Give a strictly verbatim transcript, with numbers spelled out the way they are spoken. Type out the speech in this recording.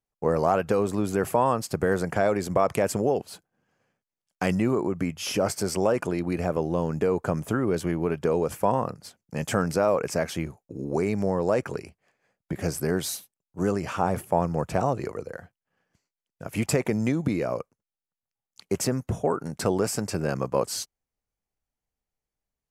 where a lot of does lose their fawns to bears and coyotes and bobcats and wolves. I knew it would be just as likely we'd have a lone doe come through as we would a doe with fawns. And it turns out it's actually way more likely because there's really high fawn mortality over there. Now, if you take a newbie out, it's important to listen to them about